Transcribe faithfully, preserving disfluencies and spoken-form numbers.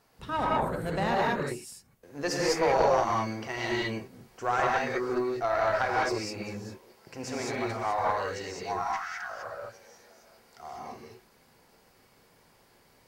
Power for the batteries. This vehicle um, can drive through uh, highways consuming as much power as a wash. Um,